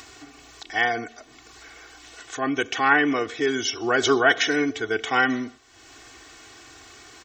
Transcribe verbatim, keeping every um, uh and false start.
And from the time of his resurrection to the time